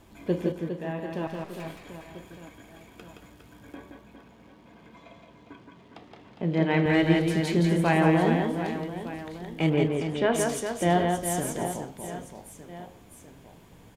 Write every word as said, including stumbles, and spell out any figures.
The, the, the bad doctor. And then I'm ready to tune the violin, and it's just that simple.